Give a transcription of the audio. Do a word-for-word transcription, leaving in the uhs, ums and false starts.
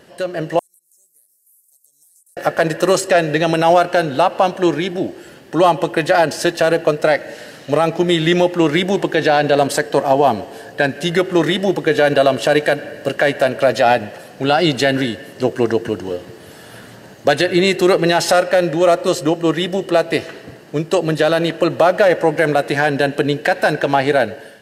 Term employment akan diteruskan dengan menawarkan lapan puluh ribu peluang pekerjaan secara kontrak, merangkumi lima puluh ribu pekerjaan dalam sektor awam dan tiga puluh ribu pekerjaan dalam syarikat berkaitan kerajaan mulai Januari dua ribu dua puluh dua. Bajet ini turut menyasarkan dua ratus dua puluh ribu pelatih untuk menjalani pelbagai program latihan dan peningkatan kemahiran